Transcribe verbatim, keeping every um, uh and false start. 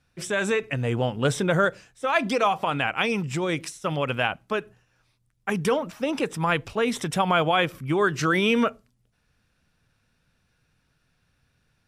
says it and they won't listen to her. So I get off on that. I enjoy somewhat of that. But I don't think it's my place to tell my wife, your dream